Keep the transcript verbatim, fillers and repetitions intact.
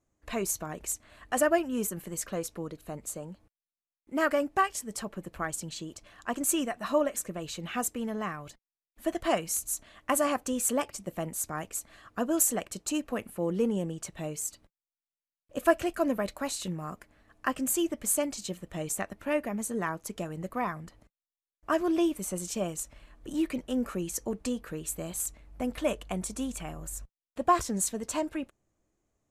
post spikes, as I won't use them for this close-bordered fencing. Now going back to the top of the pricing sheet, I can see that the whole excavation has been allowed. For the posts, as I have deselected the fence spikes, I will select a two point four linear metre post. If I click on the red question mark, I can see the percentage of the post that the programme has allowed to go in the ground. I will leave this as it is, but you can increase or decrease this, then click Enter Details. The buttons for the temporary